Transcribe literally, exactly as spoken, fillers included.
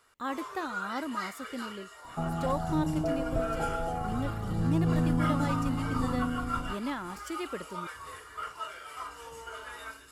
അടുത്ത ആറ് മാസത്തിനുള്ളിൽ സ്റ്റോക്ക് മാർക്കറ്റിനെക്കുറിച്ച് നിങ്ങൾ ഇങ്ങനെ പ്രതികൂലമായി ചിന്തിക്കുന്നത് എന്നെ ആശ്ചര്യപ്പെടുത്തുന്നു.